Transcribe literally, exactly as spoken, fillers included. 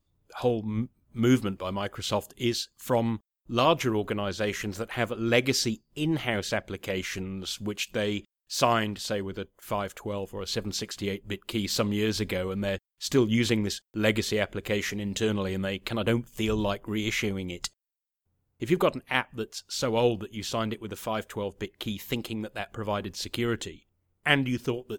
whole m- movement by Microsoft is from larger organizations that have legacy in-house applications which they signed, say, with a five twelve or a seven sixty-eight bit key some years ago, and they're still using this legacy application internally, and they kind of don't feel like reissuing it. If you've got an app that's so old that you signed it with a five twelve bit key thinking that that provided security, and you thought that